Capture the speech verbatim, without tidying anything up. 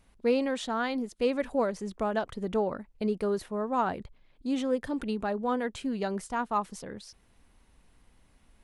Rain or shine, his favorite horse is brought up to the door, and he goes for a ride, usually accompanied by one or two young staff officers.